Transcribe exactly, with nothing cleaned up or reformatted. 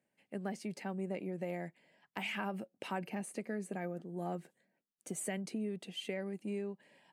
unless you tell me that you're there. I have podcast stickers that I would love to send to you, to share with you.